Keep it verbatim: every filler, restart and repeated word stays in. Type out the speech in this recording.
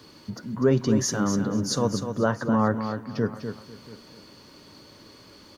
grating sound and saw the black mark jerk.